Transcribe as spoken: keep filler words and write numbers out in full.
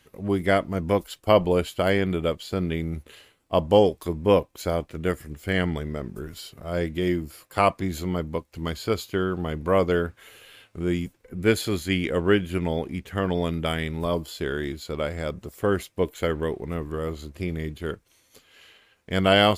we got my books published, I ended up sending a bulk of books out to different family members. I gave copies of my book to my sister, my brother. The This is the original Eternal Undying Love series that I had, the first books I wrote whenever I was a teenager. And I also